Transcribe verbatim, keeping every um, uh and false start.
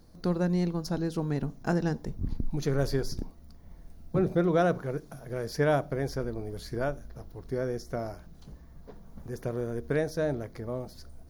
Doctor Daniel González Romero, adelante. Muchas gracias. Bueno, en primer lugar, agradecer a la prensa de la universidad la oportunidad de esta, de esta rueda de prensa en la que vamos